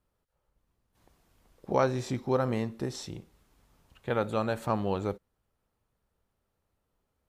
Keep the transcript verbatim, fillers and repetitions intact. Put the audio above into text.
Quasi sicuramente sì, perché la zona è famosa.